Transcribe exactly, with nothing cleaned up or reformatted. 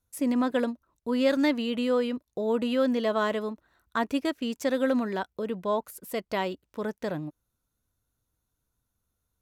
സിനിമകളും ഉയർന്ന വീഡിയോയും ഓഡിയോ നിലവാരവും അധിക ഫീച്ചറുകളുമുള്ള ഒരു ബോക്സ് സെറ്റായി പുറത്തിറങ്ങും.